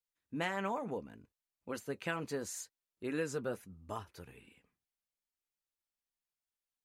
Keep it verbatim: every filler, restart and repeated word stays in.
man or woman, was the Countess Elizabeth Bathory.